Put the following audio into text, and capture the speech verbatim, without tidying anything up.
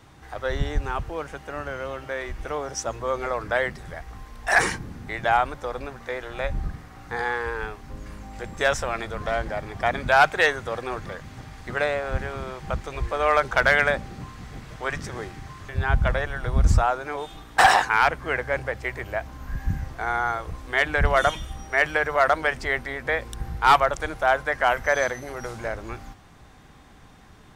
അപ്പോൾ ഈ നാൽപ്പത് വർഷത്തിനോട് കൊണ്ട് ഇത്ര ഒരു സംഭവങ്ങൾ ഉണ്ടായിട്ടില്ല. ഈ ഡാം തുറന്നു വിട്ടതിലുള്ള വ്യത്യാസമാണ് ഇതുണ്ടാകാൻ കാരണം. കാരണം രാത്രിയാണ് ഇത് തുറന്നു വിട്ടത്. ഇവിടെ ഒരു പത്ത് മുപ്പതോളം കടകൾ ഒലിച്ചു പോയി. ആ കടയിലുള്ള ഒരു സാധനവും ആർക്കും എടുക്കാൻ പറ്റിയിട്ടില്ല. മേളിലൊരു വടം മേളിലൊരു വടം വലിച്ചു കെട്ടിയിട്ട് ആ വടത്തിന് താഴത്തേക്ക് ആൾക്കാരെ ഇറങ്ങി വിടില്ലായിരുന്നു.